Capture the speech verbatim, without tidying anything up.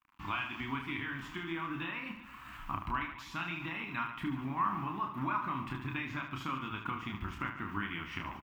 Glad to be with you here in studio today. A bright, sunny day, not too warm. Well, look, welcome to today's episode of the Coaching Perspective Radio Show.